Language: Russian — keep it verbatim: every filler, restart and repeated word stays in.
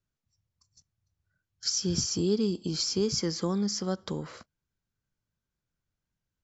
все серии и все сезоны сватов